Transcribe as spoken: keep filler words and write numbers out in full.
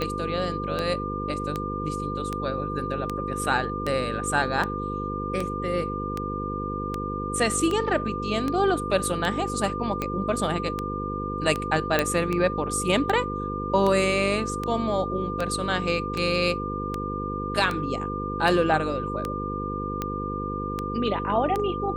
la historia dentro de estos distintos juegos, dentro de la propia sal de la saga. Este, se siguen repitiendo los personajes, o sea, es como que un personaje que like, al parecer vive por siempre, o es como un personaje que cambia a lo largo del juego. Mira, ahora mismo